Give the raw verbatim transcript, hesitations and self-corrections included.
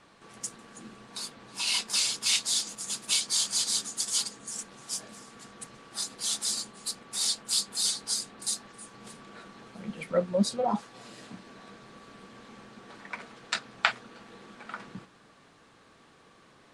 Let me just rub most of it off.